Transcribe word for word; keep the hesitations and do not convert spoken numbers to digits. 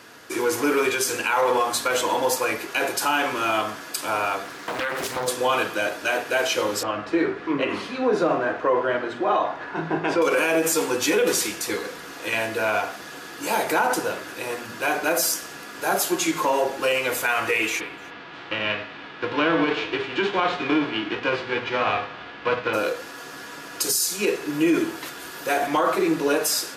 It was literally just an hour-long special, almost like, at the time, um, uh, America's Most Wanted, that, that, that show was on too. Mm-hmm. And he was on that program as well. So it added some legitimacy to it. And uh, yeah, I got to them. And that, that's, that's what you call laying a foundation. And the Blair Witch, if you just watch the movie, it does a good job. But the to see it new, that marketing blitz